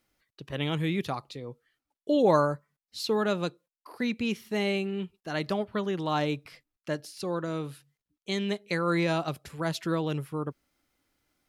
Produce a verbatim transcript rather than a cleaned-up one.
depending on who you talk to, or sort of a creepy thing that I don't really like that's sort of in the area of terrestrial invertebrates.